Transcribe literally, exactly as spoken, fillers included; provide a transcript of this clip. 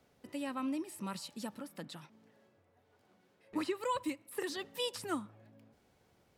Та я вам не міс Марч, я просто Джо. У Європі це ж епічно!